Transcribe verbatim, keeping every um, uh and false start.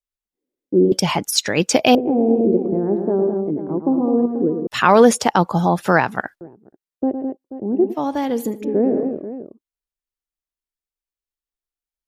We need to head straight to A A and declare ourselves an alcoholic who is powerless to alcohol forever. But what if all that isn't true?